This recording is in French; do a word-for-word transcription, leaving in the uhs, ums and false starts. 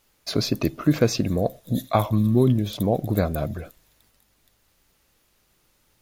société plus facilement ou harmonieusement gouvernable.